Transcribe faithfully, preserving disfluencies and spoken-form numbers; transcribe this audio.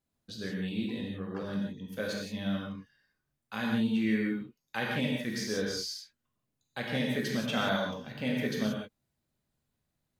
their need and who are willing to confess to him, I need you, I can't fix this, I can't fix my child, I can't fix my